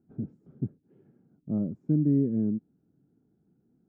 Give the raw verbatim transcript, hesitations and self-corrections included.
uh, Cindy and